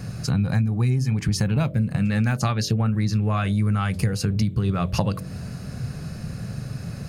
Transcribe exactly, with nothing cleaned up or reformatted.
and, and the ways in which we set it up. And, and, and that's obviously one reason why you and I care so deeply about public